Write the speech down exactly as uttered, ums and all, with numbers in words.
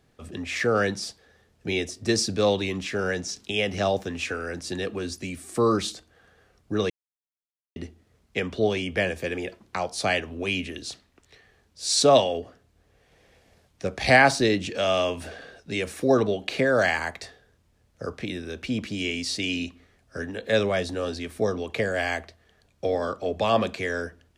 of insurance. I mean, it's disability insurance and health insurance, and it was the first really employee benefit, I mean, outside of wages. So the passage of the Affordable Care Act, or P, the P P A C, or otherwise known as the Affordable Care Act, or Obamacare,